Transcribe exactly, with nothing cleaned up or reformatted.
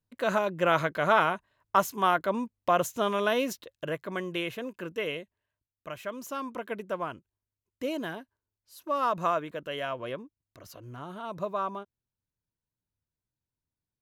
एकः ग्राहकः अस्माकं पर्सनलैस्ड् रेकमेण्डेशन् कृते प्रशंसां प्रकटितवान्, तेन स्वाभाविकतया वयं प्रसन्नाः अभवाम।